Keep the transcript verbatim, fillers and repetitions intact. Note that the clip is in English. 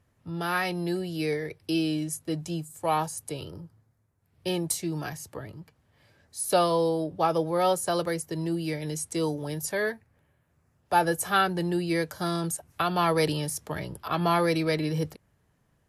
my new year is the defrosting into my spring. So while the world celebrates the new year and it's still winter, by the time the new year comes, I'm already in spring. I'm already ready to hit the